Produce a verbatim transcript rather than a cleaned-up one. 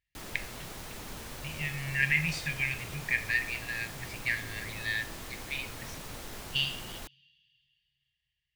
Hai visto quello di Zuckerberg, il, come si chiama, il, il film? I,